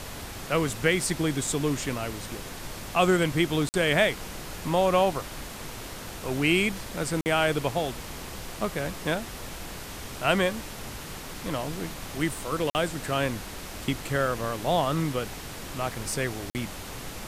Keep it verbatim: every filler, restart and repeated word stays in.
That was basically the solution I was given. Other than people who say, hey, mow it over. A weed? That's in the eye of the beholder. Okay, yeah. I'm in. You know, we, we fertilize, we try and keep care of our lawn, but I'm not going to say we're weed